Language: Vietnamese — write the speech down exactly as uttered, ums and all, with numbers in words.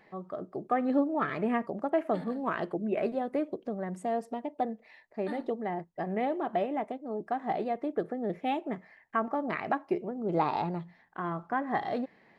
Ờ, co- cũng coi như hướng ngoại đi ha, cũng có cái phần hướng ngoại, cũng dễ giao tiếp, cũng từng làm sales marketing. Thì nói chung là ờ, nếu mà bé là cái người có thể giao tiếp được với người khác nè, không có ngại bắt chuyện với người lạ nè, ờ, có thể